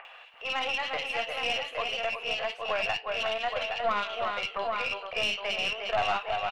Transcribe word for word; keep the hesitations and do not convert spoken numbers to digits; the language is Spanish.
Imagínate si así es ahorita aquí en la escuela, imagínate cuando te toque eh, tener un trabajo